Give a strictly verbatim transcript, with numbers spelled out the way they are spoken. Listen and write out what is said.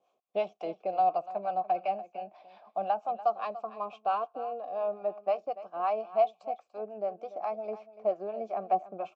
Richtig, genau, das können wir noch ergänzen. Und lass uns doch einfach mal starten, äh, mit welche drei Hashtags würden denn dich eigentlich persönlich am besten beschreiben?